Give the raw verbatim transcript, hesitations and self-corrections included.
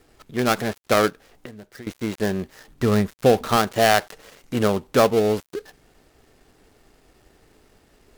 You're not going to start in the preseason doing full contact, you know, doubles,